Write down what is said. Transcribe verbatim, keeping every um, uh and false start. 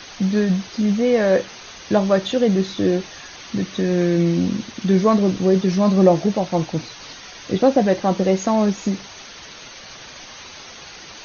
d'utiliser euh, leur voiture et de se de te de joindre ouais, de joindre leur groupe en fin de compte. Et je pense que ça peut être intéressant aussi.